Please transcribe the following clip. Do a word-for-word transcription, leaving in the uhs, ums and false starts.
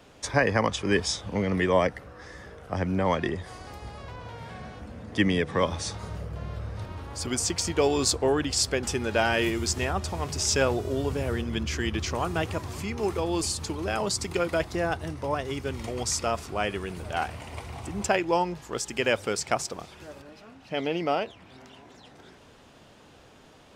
Hey, how much for this? I'm gonna be like, I have no idea. Give me a price. So with sixty dollars already spent in the day, it was now time to sell all of our inventory to try and make up a few more dollars to allow us to go back out and buy even more stuff later in the day. Didn't take long for us to get our first customer. How many, mate?